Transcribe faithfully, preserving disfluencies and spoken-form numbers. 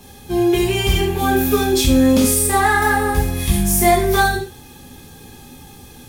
đi muôn phương trời xa.